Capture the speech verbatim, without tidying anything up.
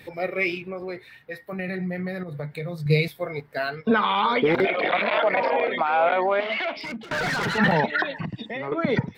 como es reírnos, güey, es poner el meme de los vaqueros gays fornicando. No, ya no con esa mamada, güey. Como, eh, güey,